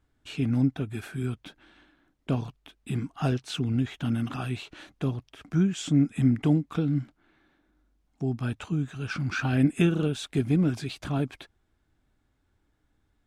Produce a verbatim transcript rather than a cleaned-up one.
hinuntergeführt, dort im allzu nüchternen Reich, dort büßen im Dunkeln, wo bei trügerischem Schein irres Gewimmel sich treibt.